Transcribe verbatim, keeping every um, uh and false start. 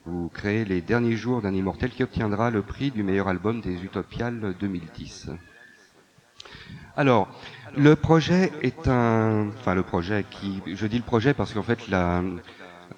Vous créez Les Derniers Jours d'un Immortel qui obtiendra le prix du meilleur album des Utopiales deux mille dix. Alors, le projet est un... Enfin, le projet qui... Je dis le projet parce qu'en fait, la...